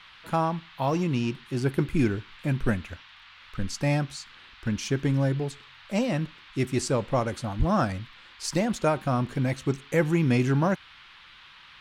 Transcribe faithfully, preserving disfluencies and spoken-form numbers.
Com, all you need is a computer and printer. Print stamps, print shipping labels, and if you sell products online, Stamps dot com connects with every major market.